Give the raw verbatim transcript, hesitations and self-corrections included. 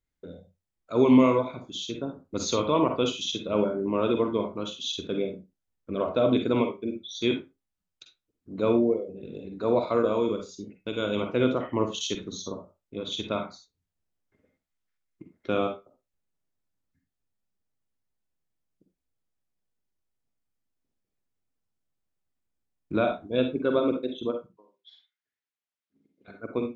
اول مره اروحها في الشتاء، بس يعتبر ما رحتهاش في الشتاء قوي يعني، المره دي برضو ما رحناش في الشتاء جامد. انا رحتها قبل كده مرتين في الصيف. الجو الجو حر قوي، بس محتاجه محتاجه تروح مره في الشتاء الصراحه، هي الشتاء احسن. انت لا، ما هي الفكره بقى ما كانتش بقى. انا كنت